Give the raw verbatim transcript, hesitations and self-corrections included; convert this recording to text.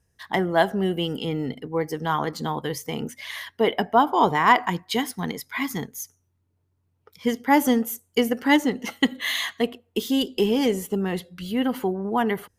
I love moving in words of knowledge and all those things. But above all that, I just want his presence. His presence is the present. Like, he is the most beautiful, wonderful